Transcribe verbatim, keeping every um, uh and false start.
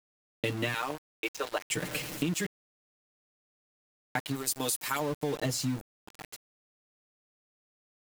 And now, it's electric. Introducing Acura's most powerful S U V.